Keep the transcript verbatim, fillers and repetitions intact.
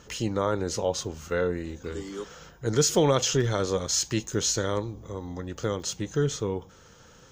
P nine is also very good. And this phone actually has a speaker sound um, when you play on speaker, so